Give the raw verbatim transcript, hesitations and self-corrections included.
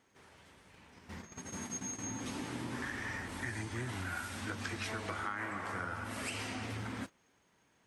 And again, the, the picture behind the